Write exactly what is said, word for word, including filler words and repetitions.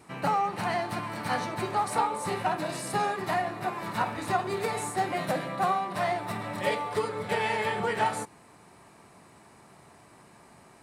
Dans le rêve, un jour tout ensemble, ces femmes se lèvent. À plusieurs milliers se mettent en grève. Écoutez, oui, là.